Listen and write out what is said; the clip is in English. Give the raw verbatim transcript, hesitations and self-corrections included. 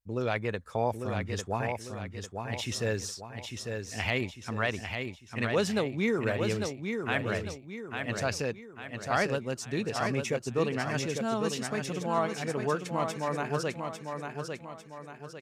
Blue, I get a call Blue, from I get his wife, from his wife, and she says, and she says, "Hey, I'm ready." Hey, and it wasn't a we're ready. It wasn't a we're ready. I'm ready. And so I said, "And all right, let's do this. I'll meet you at the building right now." She goes, "No, let's just wait till tomorrow. I got to work tomorrow. Tomorrow night." I was like, "Tomorrow night." I was like, "Tomorrow night." I was like,